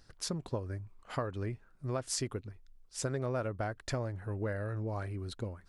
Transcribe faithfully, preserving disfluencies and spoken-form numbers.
some clothing, hardly, and left secretly, sending a letter back telling her where and why he was going.